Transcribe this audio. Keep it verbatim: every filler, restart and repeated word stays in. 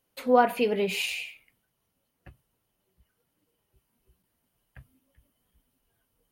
who are feverish.